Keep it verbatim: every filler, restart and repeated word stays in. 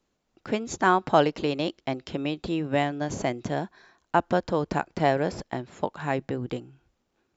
Queenstown Polyclinic and Community Wellness Centre Upper Toh Tuck Terrace and Fook Hai Building